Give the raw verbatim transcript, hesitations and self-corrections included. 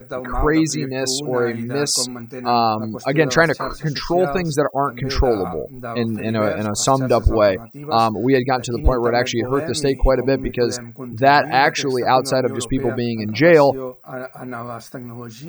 craziness or a miss, um, again, trying to c- control things that aren't controllable in, in, a, in a summed up way. Um, we had gotten to the point where it actually hurt the state quite a bit because that actually, outside of just people being in jail,